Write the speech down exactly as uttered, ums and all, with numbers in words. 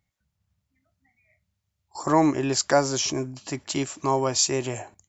хрум или сказочный детектив новая серия